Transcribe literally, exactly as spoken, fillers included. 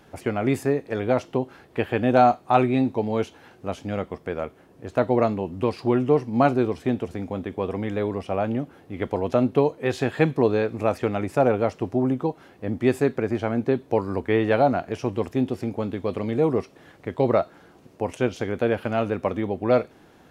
Racionalice el gasto que genera alguien como es la señora Cospedal. Está cobrando dos sueldos, más de doscientos cincuenta y cuatro mil euros al año, y que por lo tanto ese ejemplo de racionalizar el gasto público empiece precisamente por lo que ella gana, esos doscientos cincuenta y cuatro mil euros que cobra por ser secretaria general del Partido Popular.